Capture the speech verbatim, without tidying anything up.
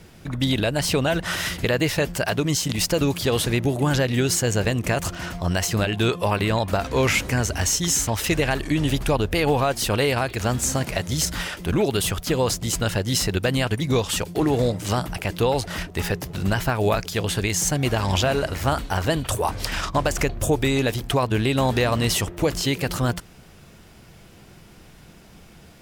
Rugby, la nationale et la défaite à domicile du Stadeau qui recevait Bourgoin-Jallieu seize à vingt-quatre. En National deux, Orléans bat Auch quinze à six. En Fédéral un, victoire de Peyrehorade sur l'Eyrac vingt-cinq à dix. De Lourdes sur Tyros dix-neuf à dix et de Bagnères de Bigorre sur Oloron vingt à quatorze. Défaite de Nafarrois qui recevait Saint-Médard-en-Jalles vingt à vingt-trois. En basket Pro B, la victoire de l'Élan Béarnais sur Poitiers quatre-vingt-treize.